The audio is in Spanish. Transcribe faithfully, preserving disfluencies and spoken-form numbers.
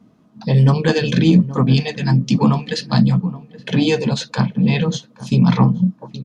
El nombre del río proviene del antiguo nombre español, Río de los Carneros Cimarrón.